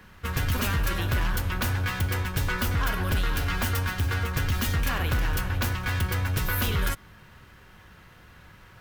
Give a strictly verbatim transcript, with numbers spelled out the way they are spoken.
tranquillità, armonia, carica, filo.